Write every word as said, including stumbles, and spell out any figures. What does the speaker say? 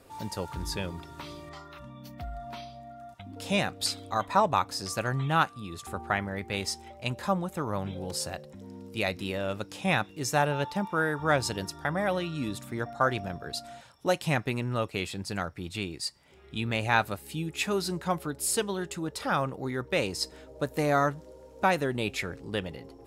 until consumed. Camps are PAL boxes that are not used for primary base and come with their own rule set. The idea of a camp is that of a temporary residence primarily used for your party members, like camping in locations in R P Gs. You may have a few chosen comforts similar to a town or your base, but they are, by their nature, limited.